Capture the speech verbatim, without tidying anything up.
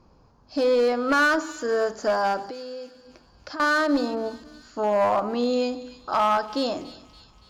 He must be coming for me again.